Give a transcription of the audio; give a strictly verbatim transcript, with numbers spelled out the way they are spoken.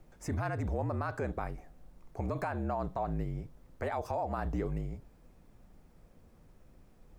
สิบห้านาทีผมว่ามันมากเกินไปผมต้องการนอนตอนนี้ไปเอาเขาออกมาเดี๋ยวนี้